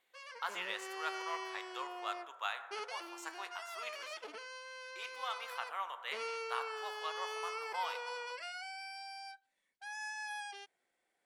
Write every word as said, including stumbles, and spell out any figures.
আজি ৰেষ্টুৰাখনৰ খাদ্যৰ সোৱাদটো পাই মই সঁচাকৈ আচৰিত হৈছিলোঁ। এইটো আমি সাধাৰণতে তাত খোৱা সোৱাদৰ সমান নহয়।